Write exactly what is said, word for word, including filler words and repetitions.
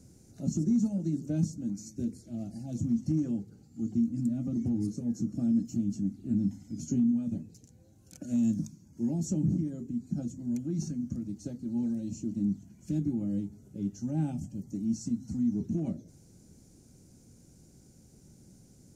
Uh, so these are all the investments that, uh, as we deal with the inevitable results of climate change and, and extreme weather. And we're also here because we're releasing, per the executive order issued in February, a draft of the E C three report.